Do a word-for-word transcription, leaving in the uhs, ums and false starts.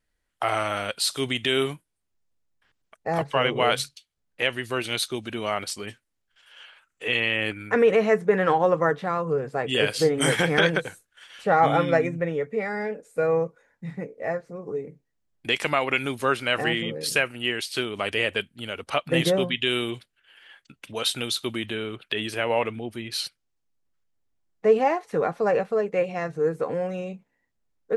Uh, Scooby-Doo. I probably Absolutely. watched every version of Scooby-Doo, honestly. I And mean, it has been in all of our childhoods. Like it's yes. been in your parents' child. I'm like it's Mm, been in your parents. So absolutely, they come out with a new version every absolutely, seven years too. Like they had the, you know, the pup they named do. Scooby-Doo. What's New Scooby-Doo? They used to have all the movies. They have to. I feel like I feel like they have to. It's the only.